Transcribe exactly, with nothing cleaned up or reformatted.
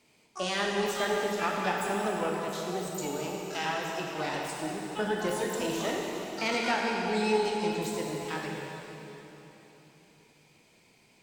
And we started to talk about some of the work that she was doing as a grad student for her dissertation, and it got me really interested in having